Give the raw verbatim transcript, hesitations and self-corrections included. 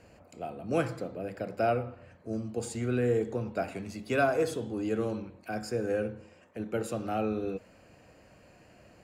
la, la muestra para descartar un posible contagio. Ni siquiera a eso pudieron acceder el personal